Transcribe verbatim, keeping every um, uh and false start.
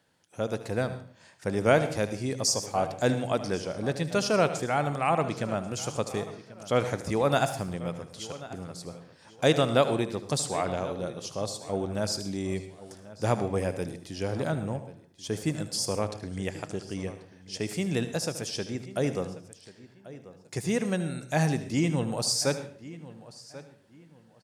هذا الكلام. فلذلك هذه الصفحات المؤدلجة التي انتشرت في العالم العربي كمان، مش فقط في السعودية الحديثية، وأنا أفهم لماذا انتشرت بالمناسبة. أيضا لا أريد القسوة على هؤلاء الأشخاص أو الناس اللي ذهبوا بهذا الاتجاه، لأنه شايفين انتصارات علمية حقيقية. شايفين للأسف الشديد أيضا كثير من أهل الدين والمؤسسات